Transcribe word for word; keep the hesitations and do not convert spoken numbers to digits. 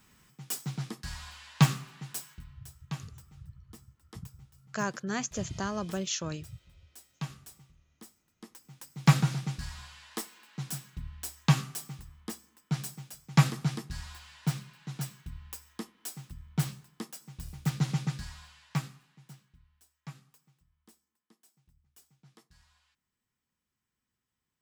Как Настя стала большой.